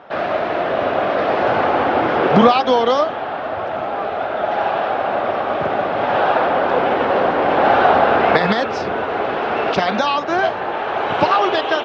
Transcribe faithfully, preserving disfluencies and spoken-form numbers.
Burak'a doğru. Mehmet kendi aldı. Faul bekledi.